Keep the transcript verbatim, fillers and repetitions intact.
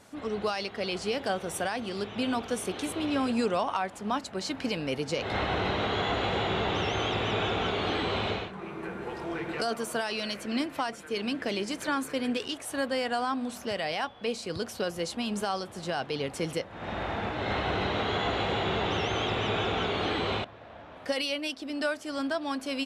Uruguaylı kaleciye Galatasaray yıllık bir nokta sekiz milyon euro artı maç başı prim verecek. Galatasaray yönetiminin Fatih Terim'in kaleci transferinde ilk sırada yer alan Muslera'ya beş yıllık sözleşme imzalatacağı belirtildi. Kariyerine iki bin dört yılında Montevideo